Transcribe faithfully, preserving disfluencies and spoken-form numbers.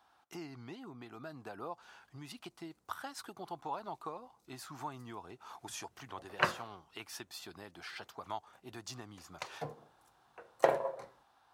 Et aimer aux mélomanes d'alors une musique était presque contemporaine encore et souvent ignorée, au surplus dans des versions exceptionnelles de chatoiement et de dynamisme.